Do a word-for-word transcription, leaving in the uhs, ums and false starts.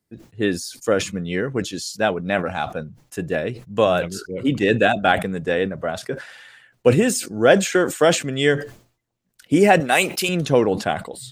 his freshman year, which is that would never happen today, but he did that back in the day in Nebraska. But his redshirt freshman year, he had nineteen total tackles.